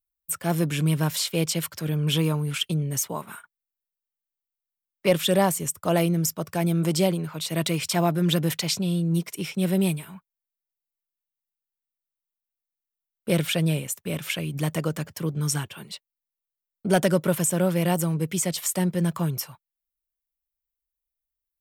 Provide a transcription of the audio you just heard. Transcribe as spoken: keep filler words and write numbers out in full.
Ska wybrzmiewa w świecie, w którym żyją już inne słowa. Pierwszy raz jest kolejnym spotkaniem wydzielin, choć raczej chciałabym, żeby wcześniej nikt ich nie wymieniał. Pierwsze nie jest pierwsze i dlatego tak trudno zacząć. Dlatego profesorowie radzą, by pisać wstępy na końcu.